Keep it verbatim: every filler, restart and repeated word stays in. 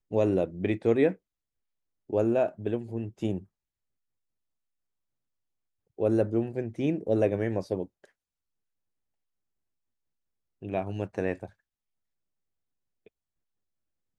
ولا بريتوريا ولا بلومفونتين ولا بلومفونتين ولا جميع ما سبق؟ لا، هما التلاتة.